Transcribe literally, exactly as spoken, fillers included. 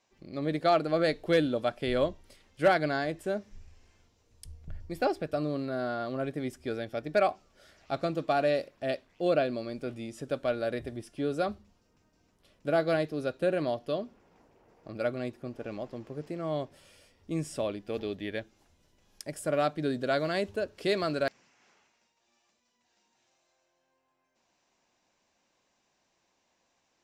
Non mi ricordo, vabbè, quello Vacheo. Dragonite. Mi stavo aspettando un, una rete vischiosa, infatti, però a quanto pare è ora il momento di setuppare la rete vischiosa. Dragonite usa terremoto. Un Dragonite con terremoto un pochettino insolito, devo dire. Extra rapido di Dragonite che manderà...